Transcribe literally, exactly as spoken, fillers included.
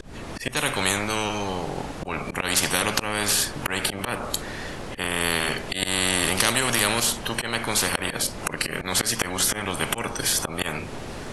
Sí te recomiendo revisitar otra vez Breaking Bad. Eh, y en cambio, digamos, ¿tú qué me aconsejarías? Porque no sé si te gustan los deportes también.